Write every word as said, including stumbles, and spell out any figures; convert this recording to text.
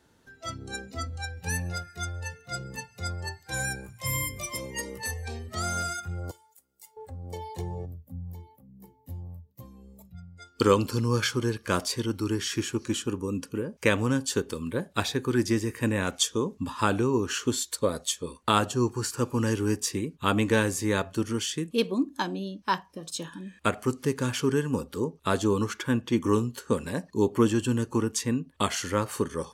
রংধনু আসরের কাছের ও দূরের শিশু কিশোর বন্ধুরা, কেমন আছো তোমরা? আশা করি যে যেখানে আছো ভালো ও সুস্থ আছো। আজও উপস্থাপনায় রয়েছি আমি গাজী আব্দুর রশিদ এবং আমি আক্তার জাহান। আর প্রত্যেক আসরের মতো আজও অনুষ্ঠানটি গ্রন্থনা ও প্রযোজনা করেছেন আশরাফুর রহমান।